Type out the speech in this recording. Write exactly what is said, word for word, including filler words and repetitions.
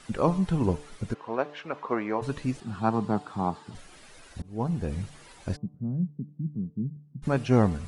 and often to look at the collection of curiosities in Heidelberg Castle. And one day I surprised the keeper of it with my German,